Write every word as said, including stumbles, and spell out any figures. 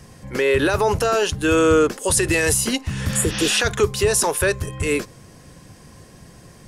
Mais l'avantage de procéder ainsi, c'est que chaque pièce en fait est